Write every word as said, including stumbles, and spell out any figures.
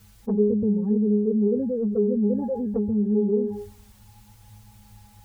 முதலுதவி செய்ய முதலுதவி பெற்றவர்களையே